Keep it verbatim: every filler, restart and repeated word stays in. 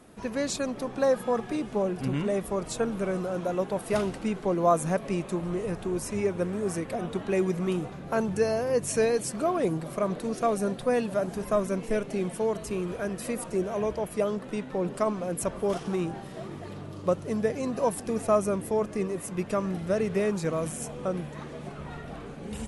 Motivation to play for people, to mm-hmm. play for children, and a lot of young people was happy to to see the music and to play with me. And uh, it's uh, it's going from two thousand twelve and two thousand thirteen, fourteen, and fifteen. A lot of young people come and support me. But in the end of two thousand fourteen, it's become very dangerous, and